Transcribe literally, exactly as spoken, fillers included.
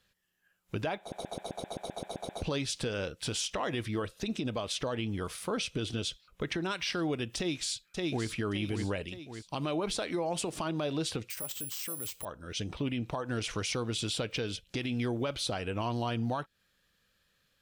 With that place to, to start, if you're thinking about starting your first business, but you're not sure what it takes, takes or if you're takes, even ready. Takes. On my website, you'll also find my list of trusted service partners, including partners for services such as getting your website and online marketing